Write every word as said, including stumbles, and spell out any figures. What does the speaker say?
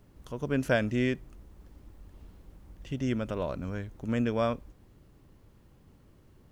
เขาก็เป็นแฟนที่ที่ดีมาตลอดนะเว้ยกูไม่นึกว่า